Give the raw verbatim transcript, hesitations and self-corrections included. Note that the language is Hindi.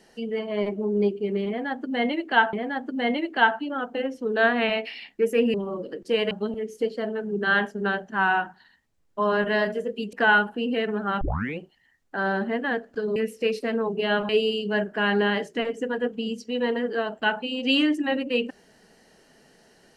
चीजें हैं घूमने के लिए, है ना। तो मैंने भी काफी है ना तो मैंने भी काफी वहां पे सुना है। जैसे ही चेहरे हिल स्टेशन में मुनार सुना था। और अ, जैसे बीच काफी है वहां पे, अ, है ना। तो हिल स्टेशन हो गया वही वर्काला इस टाइप से, मतलब बीच भी मैंने अ, काफी रील्स में भी देखा